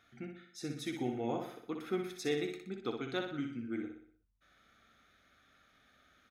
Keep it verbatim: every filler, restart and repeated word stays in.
sind zygomorph und fünfzählig mit doppelter Blütenhülle.